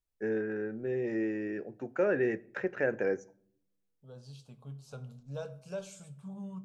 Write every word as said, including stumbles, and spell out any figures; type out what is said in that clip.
Euh, mais en tout cas, elle est très très intéressante. Vas-y, je t'écoute. Ça me... Là, là, je suis tout,